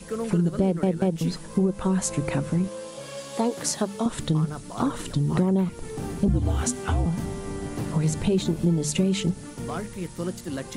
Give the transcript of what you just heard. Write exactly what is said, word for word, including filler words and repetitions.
from the bed bedges who were past recovery. Thanks have often, often gone up in the last hour for his patient ministration.